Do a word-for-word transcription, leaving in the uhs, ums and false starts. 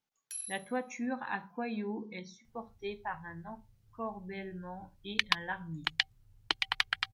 La toiture à coyaux est supportée par un encorbellement et un larmier.